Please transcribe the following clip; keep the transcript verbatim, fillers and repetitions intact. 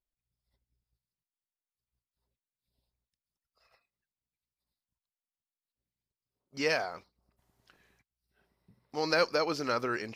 Yeah. Well, that that was another